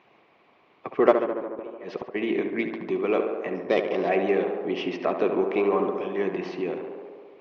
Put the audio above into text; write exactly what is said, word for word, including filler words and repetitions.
A product company has already agreed to develop and back an idea which he started working on earlier this year.